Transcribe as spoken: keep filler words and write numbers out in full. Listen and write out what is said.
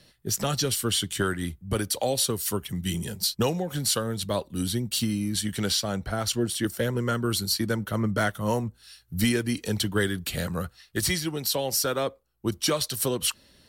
It's not just for security, but it's also for convenience. No more concerns about losing keys. You can assign passwords to your family members and see them coming back home via the integrated camera. It's easy to install and set up with just a Philips.